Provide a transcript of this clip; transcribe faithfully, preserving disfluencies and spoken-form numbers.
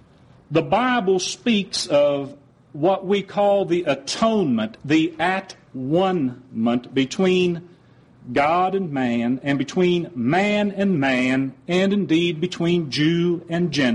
The Bible speaks of what we call the atonement, the at-one-ment between God and man, and between man and man, and indeed between Jew and Gentile.